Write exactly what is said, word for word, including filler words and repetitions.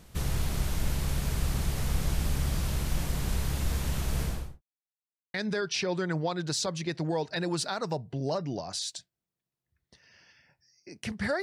and their children and wanted to subjugate the world, and it was out of a bloodlust. Comparing